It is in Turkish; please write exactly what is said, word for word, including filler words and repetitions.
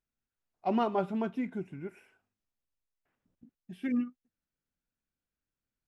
Ama matematiği kötüdür. Kesin